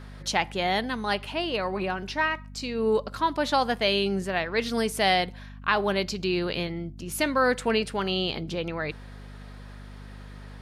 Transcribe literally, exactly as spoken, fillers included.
check in. I'm like, hey, are we on track to accomplish all the things that I originally said I wanted to do in December twenty twenty and January